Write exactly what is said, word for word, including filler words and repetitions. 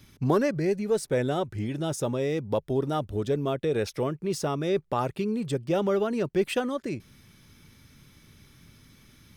મને બે દિવસ પહેલાં ભીડના સમયે બપોરના ભોજન માટે રેસ્ટોરન્ટની સામે પાર્કિંગની જગ્યા મળવાની અપેક્ષા નહોતી.